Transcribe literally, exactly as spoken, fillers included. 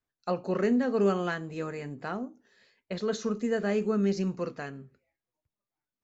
El corrent de Groenlàndia Oriental és la sortida d'aigua més important.